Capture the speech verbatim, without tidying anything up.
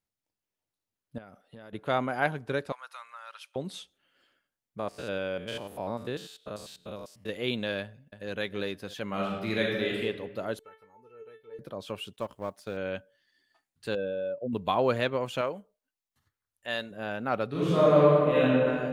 Ja, ja, die kwamen eigenlijk direct al met een uh, respons. Wat uh, best wel opvallend is. Dat, dat de ene uh, regulator zeg maar, direct reageert op de uitspraak van de andere regulator. Alsof ze toch wat uh, te onderbouwen hebben of zo. En uh, nou, dat doen ze ook in... Uh,